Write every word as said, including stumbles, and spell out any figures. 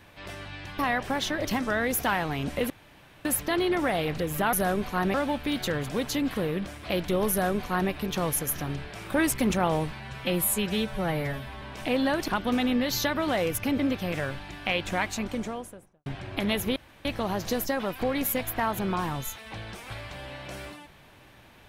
Tire pressure temporary styling is a stunning array of Desire Zone climate control features, which include a dual zone climate control system, cruise control, a C D player, a low complementing this Chevrolet's indicator, a traction control system, and this vehicle has just over forty-six thousand miles.